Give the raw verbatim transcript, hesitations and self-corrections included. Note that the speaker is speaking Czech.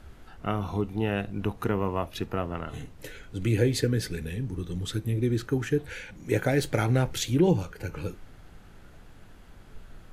hodně dokrvava připravené. Zbíhají se mi sliny, budu to muset někdy vyzkoušet. Jaká je správná příloha k takhle